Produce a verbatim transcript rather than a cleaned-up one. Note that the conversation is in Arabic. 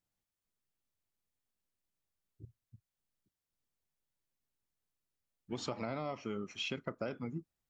بص احنا هنا في في الشركه بتاعتنا دي،